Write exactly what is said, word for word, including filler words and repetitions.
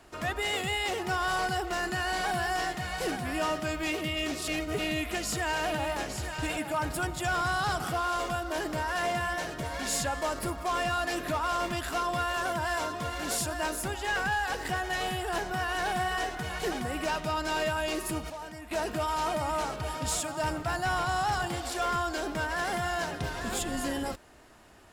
ببین حال منه بیا ببین چی میکشه پیکان تو جا خواب منه شبا تو پایان کار میخوام شدم سوژه خنه همه نگهبانای تو پانیرگاه شدن بلای جان من چیزی